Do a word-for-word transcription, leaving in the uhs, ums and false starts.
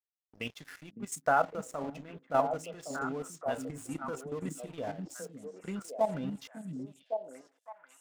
Identifica o estado da saúde mental das pessoas nas visitas domiciliares, principalmente